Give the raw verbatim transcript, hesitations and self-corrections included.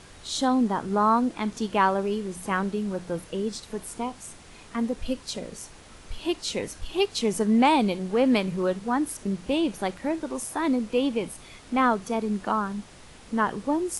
shown that long, empty gallery resounding with those aged footsteps, and the pictures, pictures, pictures of men and women who had once been babes like her little son and David's, now dead and gone. Not one